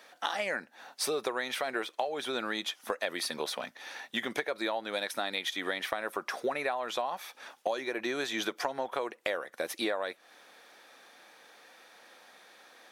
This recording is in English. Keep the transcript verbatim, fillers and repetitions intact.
iron, so that the rangefinder is always within reach for every single swing. You can pick up the all-new N X nine H D rangefinder for twenty dollars off. All you got to do is use the promo code ERIC. That's E R I